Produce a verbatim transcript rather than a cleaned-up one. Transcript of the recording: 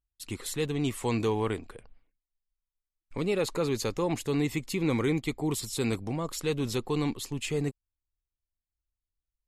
исследований фондового рынка. В ней рассказывается о том, что на эффективном рынке курсы ценных бумаг следуют законам случайных